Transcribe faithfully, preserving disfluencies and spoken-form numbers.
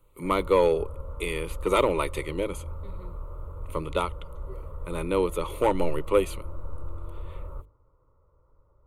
My goal is, because I don't like taking medicine mm-hmm. from the doctor, and I know it's a hormone replacement.